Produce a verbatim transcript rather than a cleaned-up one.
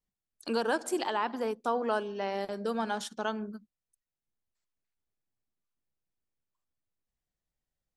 جربتي الالعاب زي الطاوله، الدومنه، الشطرنج؟